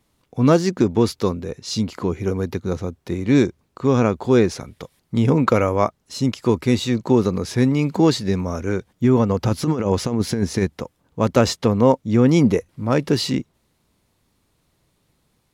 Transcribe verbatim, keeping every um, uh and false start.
同じくボストンで新機構を広めてくださっている桑原光栄さんと、日本からは新機構研修講座の専任講師でもあるヨガの辰村治先生と、私とのよにんで毎年